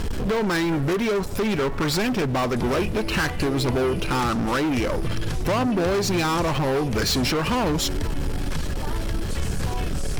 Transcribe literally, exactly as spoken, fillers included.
domain video theater presented by the great detectives of old-time radio. From Boise, Idaho, this is your host,